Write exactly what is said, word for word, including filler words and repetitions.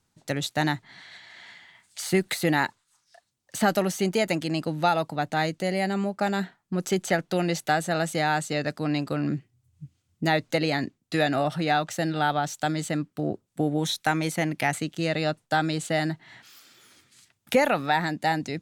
tänä syksynä. Sä oot ollut siinä tietenkin niin kuin valokuvataiteilijana mukana, mutta sitten sieltä tunnistaa sellaisia asioita kuin, niin kuin näyttelijän työn ohjauksen, lavastamisen, pu- puvustamisen, käsikirjoittamisen. Kerro vähän tämän tyyppisistä